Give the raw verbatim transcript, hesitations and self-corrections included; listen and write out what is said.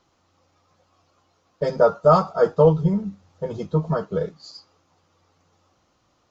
And at that I told him, and he took my place.